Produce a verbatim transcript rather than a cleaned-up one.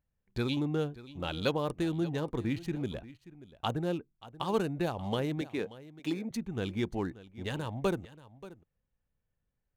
ൽ നിന്ന് നല്ല വാർത്തയൊന്നും ഞാൻ പ്രതീക്ഷിച്ചിരുന്നില്ല, അതിനാൽ അവർ എന്റെ അമ്മായിയമ്മയ്ക്ക് ക്ലീൻ ചിറ്റ് നൽകിയപ്പോൾ ഞാൻ അമ്പരന്നു.